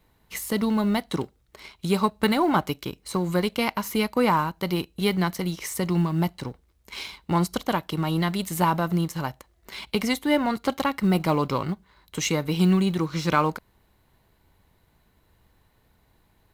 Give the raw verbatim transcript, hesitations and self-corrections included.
sedm metrů. Jeho pneumatiky jsou veliké asi jako já, tedy jedna celá sedm metru. Monster trucky mají navíc zábavný vzhled. Existuje Monster Truck Megalodon, což je vyhynulý druh žralok